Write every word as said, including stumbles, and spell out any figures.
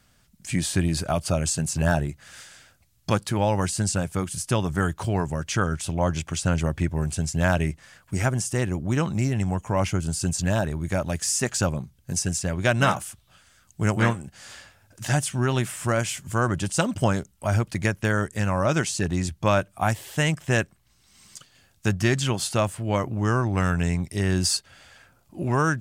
few cities outside of Cincinnati. But to all of our Cincinnati folks, it's still the very core of our church. The largest percentage of our people are in Cincinnati. We haven't stated we don't need any more Crossroads in Cincinnati. We got like six of them in Cincinnati. We got enough. We don't. We don't. That's really fresh verbiage. At some point, I hope to get there in our other cities. But I think that the digital stuff, what we're learning is we're